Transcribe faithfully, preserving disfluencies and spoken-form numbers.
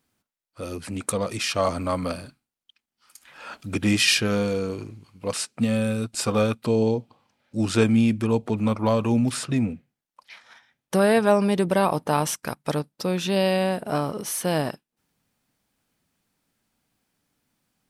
vznikala i Šáhnamé, když vlastně celé to území bylo pod nadvládou muslimů? To je velmi dobrá otázka, protože se